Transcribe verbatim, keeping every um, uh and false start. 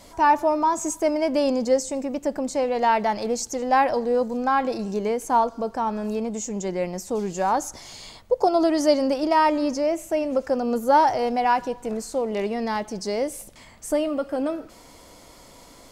Performans sistemine değineceğiz çünkü bir takım çevrelerden eleştiriler alıyor. Bunlarla ilgili Sağlık Bakanlığı'nın yeni düşüncelerini soracağız. Bu konular üzerinde ilerleyeceğiz. Sayın Bakanımıza merak ettiğimiz soruları yönelteceğiz. Sayın Bakanım,